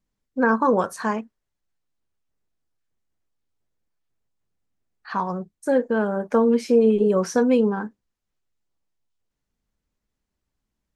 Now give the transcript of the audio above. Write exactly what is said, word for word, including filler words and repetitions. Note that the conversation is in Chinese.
那换我猜。好，这个东西有生命吗？